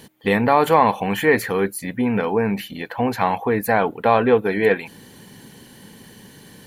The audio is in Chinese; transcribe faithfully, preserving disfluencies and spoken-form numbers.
镰刀状红血球疾病的问题通常会在五到六个月龄。